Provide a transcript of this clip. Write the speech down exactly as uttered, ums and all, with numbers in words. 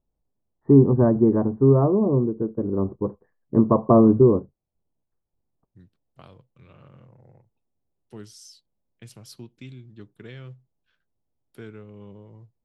Sí, o sea, llegar sudado a donde te teletransportes, empapado en sudor. Empado. No, pues es más útil, yo creo. Pero